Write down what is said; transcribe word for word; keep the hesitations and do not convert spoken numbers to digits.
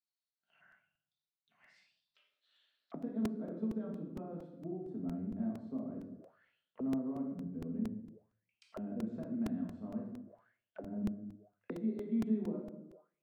I think it was, it was all down to the burst water main outside. When I arrived in the building, uh, there were seven men outside. Um, if, you, if you do work